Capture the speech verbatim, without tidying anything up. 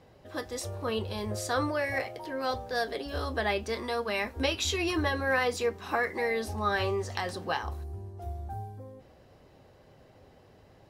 Put this point in somewhere throughout the video, but I didn't know where. Make sure you memorize your partner's lines as well.